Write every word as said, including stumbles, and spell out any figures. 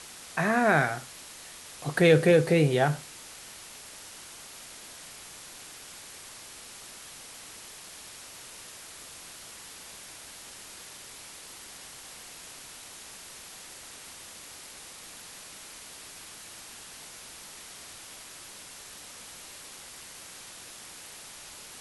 Ah, ok, ok, ok, ya.